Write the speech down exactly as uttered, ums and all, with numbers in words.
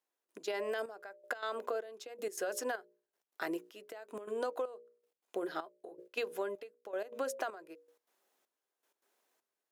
जेन्ना म्हाका काम करनशें दिसचना आनी कित्याक म्हूण नकळो पूण हांव ओग्गी वणटीक पळयत बसतां मागीर.